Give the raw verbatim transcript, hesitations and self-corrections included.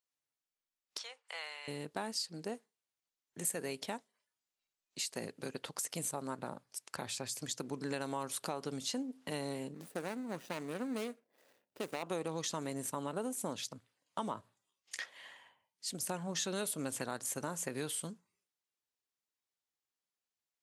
Ki e, ben şimdi lisedeyken işte böyle toksik insanlarla karşılaştım. İşte bullilere maruz kaldığım için e, liseden hoşlanmıyorum ve keza böyle hoşlanmayan insanlarla da tanıştım. Ama şimdi sen hoşlanıyorsun mesela liseden seviyorsun.